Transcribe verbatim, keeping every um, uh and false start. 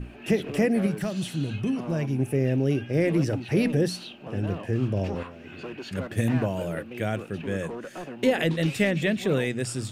K Kennedy comes from a bootlegging family, and he's a papist and a pinballer. A pinballer, God forbid. Yeah, and, and tangentially, this is